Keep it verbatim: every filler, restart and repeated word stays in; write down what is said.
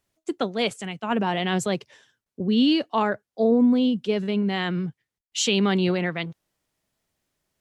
at the list and I thought about it and I was like, we are only giving them shame on you intervention